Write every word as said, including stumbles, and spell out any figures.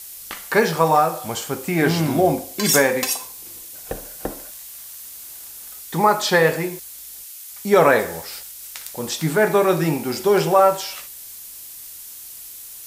queijo ralado, umas fatias hum. de lombo ibérico, tomate cherry e orégãos. Quando estiver douradinho dos dois lados,